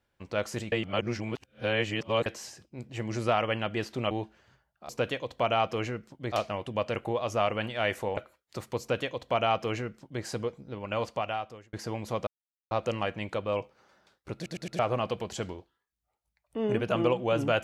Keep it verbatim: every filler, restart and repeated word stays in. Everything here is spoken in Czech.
To, jak si říkají, že můžu zároveň nabíjet tu nabu. A v podstatě odpadá to, že bych no, tu baterku a zároveň i iPhone. Tak to v podstatě odpadá to, že bych se, nebo neodpadá to, že bych sebou musel tahat ten Lightning kabel, protože já to na to potřebuju. Kdyby tam bylo U S B